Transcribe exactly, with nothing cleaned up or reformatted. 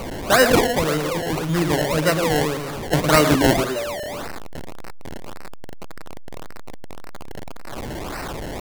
¿Sabes? Es muy extraordinario.